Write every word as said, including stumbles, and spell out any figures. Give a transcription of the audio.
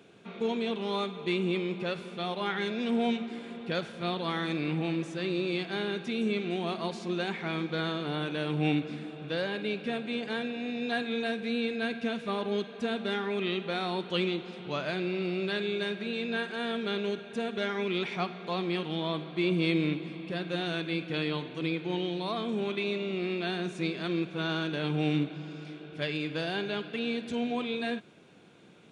من ربهم كفر عنهم كفر عنهم سيئاتهم وأصلح بالهم ذلك بأن الذين كفروا اتبعوا الباطل وأن الذين آمنوا اتبعوا الحق من ربهم كذلك يضرب الله للناس أمثالهم فإذا لقيتم الذين